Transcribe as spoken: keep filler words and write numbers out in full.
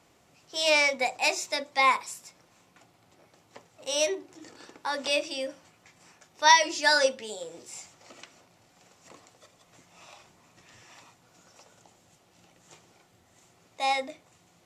and it's the best. And I'll give you five jelly beans. Then